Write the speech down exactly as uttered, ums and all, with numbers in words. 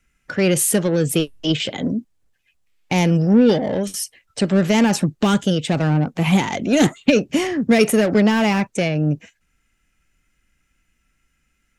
create a civilization and rules to prevent us from bonking each other on the head, you know, right? So that we're not acting